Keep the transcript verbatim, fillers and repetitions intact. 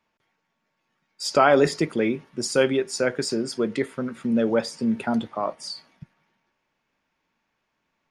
Stylistically, the Soviet circuses were different from their Western counterparts.